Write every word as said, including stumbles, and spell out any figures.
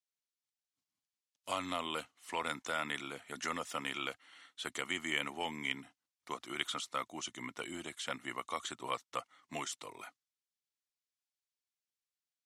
Annalle, Florentinelle ja Jonathanille sekä Vivien Wongin tuhatyhdeksänsataakuusikymmentäyhdeksän kaksituhatta muistolle.